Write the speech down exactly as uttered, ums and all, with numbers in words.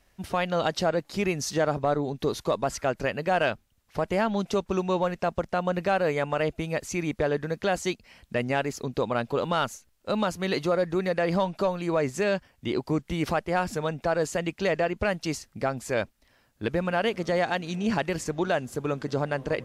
Final acara Kirin sejarah baru untuk skuad basikal trek negara. Fatihah muncul pelumba wanita pertama negara yang meraih pingat siri Piala Dunia Klasik dan nyaris untuk merangkul emas. Emas milik juara dunia dari Hong Kong Li Waize diikuti Fatihah sementara Sandy Claire dari Perancis gangsa. Lebih menarik, kejayaan ini hadir sebulan sebelum kejohanan trek